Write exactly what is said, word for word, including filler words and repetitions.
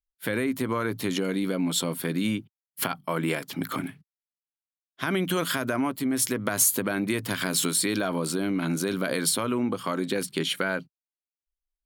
فریت بار تجاری و مسافری فعالیت میکنه. همینطور خدماتی مثل بسته‌بندی تخصصی لوازم منزل و ارسال اون به خارج از کشور